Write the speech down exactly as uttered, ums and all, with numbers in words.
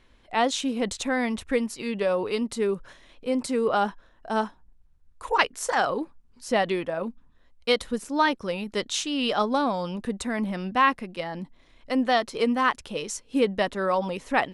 as she had turned Prince Udo into, into a, a... "Quite so," said Udo. It was likely that she alone could turn him back again, and that in that case he had better only threaten